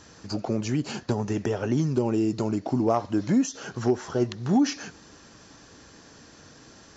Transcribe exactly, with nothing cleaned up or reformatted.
vous conduit dans des berlines, dans les, dans les couloirs de bus, vos frais de bouche,